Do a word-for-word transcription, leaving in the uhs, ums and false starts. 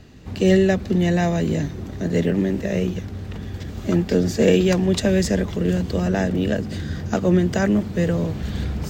que él la apuñalaba ya anteriormente a ella. Entonces ella muchas veces recurrió a todas las amigas a comentarnos, pero